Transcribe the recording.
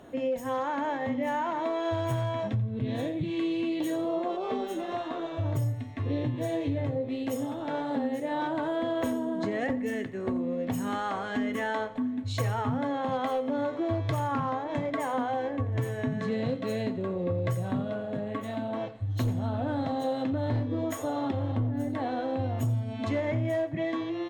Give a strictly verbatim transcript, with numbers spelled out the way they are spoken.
विहारा मुरलीलोला हृदय विहारा जगदोधारा श्याम गोपाला जगदोधारा श्याम गोपाला जय वृंद